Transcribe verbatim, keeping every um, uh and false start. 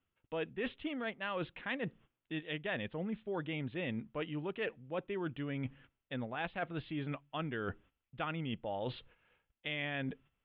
But this team right now is kind of, again, it's only four games in, but you look at what they were doing in the last half of the season under Donnie Meatballs, and